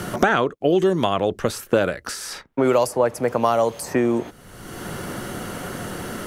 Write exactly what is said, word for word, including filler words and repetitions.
about older model prosthetics. We would also like to make a model to